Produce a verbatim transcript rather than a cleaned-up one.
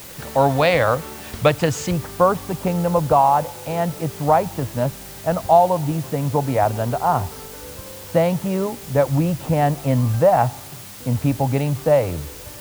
or where, but to seek first the kingdom of God and its righteousness, and all of these things will be added unto us. Thank you that we can invest in people getting saved.